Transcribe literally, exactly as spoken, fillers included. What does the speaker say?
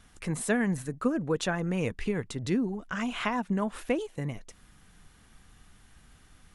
concerns the good which I may appear to do, I have no faith in it.